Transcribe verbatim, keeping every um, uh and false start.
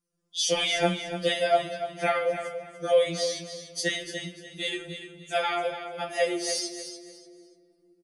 Soia, dea, prawf, roes, teulu, byw, ddaw, amheus.